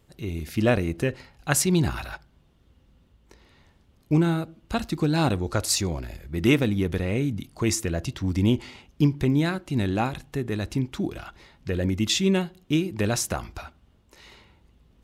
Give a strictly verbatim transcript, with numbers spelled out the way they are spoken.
e Filarete a Seminara. Una particolare vocazione vedeva gli ebrei di queste latitudini impegnati nell'arte della tintura, della medicina e della stampa.